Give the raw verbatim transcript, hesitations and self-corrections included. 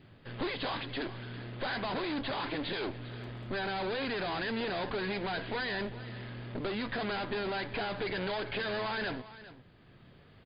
Who are you talking to? Fireball, who are you talking to? Man, I waited on him, you know, because he's my friend. But you come out there like kind of thinking North Carolina.